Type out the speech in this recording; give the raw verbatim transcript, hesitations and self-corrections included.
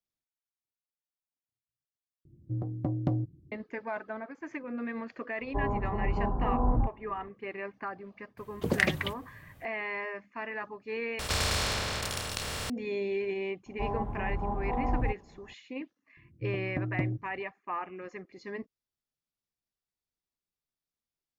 Guarda, una cosa secondo me molto carina, ti dà una ricetta un po' più ampia in realtà di un piatto completo, è fare la poké. Quindi ti devi comprare tipo il riso per il sushi e vabbè, impari a farlo semplicemente